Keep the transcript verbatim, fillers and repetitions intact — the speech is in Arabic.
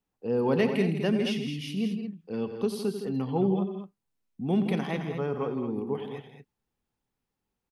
آه، ولكن ده مش بيشيل آه، قصة إن هو ممكن عادي يغير رأيه ويروح